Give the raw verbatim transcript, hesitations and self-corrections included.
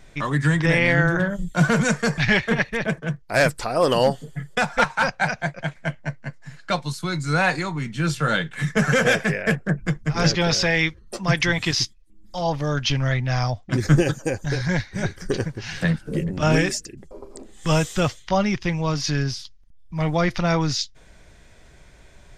Are we drinking there? I have Tylenol. A couple swigs of that, you'll be just right. Yeah. I was gonna say my drink is all virgin right now. Getting but, wasted. But the funny thing was, is my wife and I was